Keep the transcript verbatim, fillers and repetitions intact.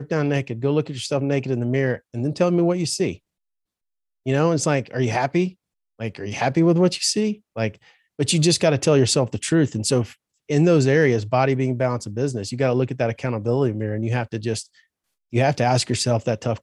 down naked, go look at yourself naked in the mirror, and then tell me what you see. You know, it's like, are you happy? Like, are you happy with what you see? Like, but you just got to tell yourself the truth. And so in those areas, body, being, balance, and business, you got to look at that accountability mirror, and you have to just, you have to ask yourself that tough